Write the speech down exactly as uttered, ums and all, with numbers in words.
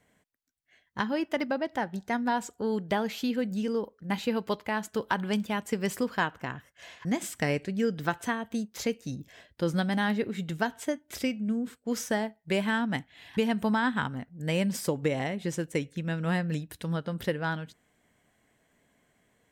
Ahoj, tady Babeta, vítám vás u dalšího dílu našeho podcastu Adventáci ve sluchátkách. Dneska je to díl dvacátý třetí, to znamená, že už dvacet tři dnů v kuse běháme. Během pomáháme nejen sobě, že se cítíme mnohem líp v tomhletom předvánočním